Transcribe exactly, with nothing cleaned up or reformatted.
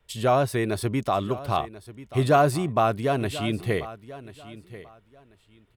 شجاع سے نسبی تعلق تھا، حجازی بادیہ نشین تھے۔